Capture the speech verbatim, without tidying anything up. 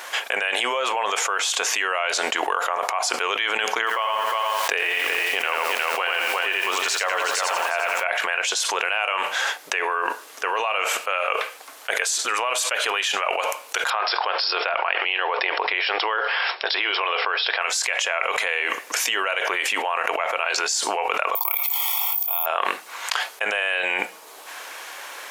And then he was one of the first to theorize and do work on the possibility of a nuclear bomb. They, they you know, you know, when, when it was discovered that someone had in fact managed to split an atom, they were there were a lot of uh, I guess there's a lot of speculation about what the consequences of that might mean or what the implications were. And so he was one of the first to kind of sketch out, okay, theoretically, if you wanted to weaponize this, what would that look like? Um, and then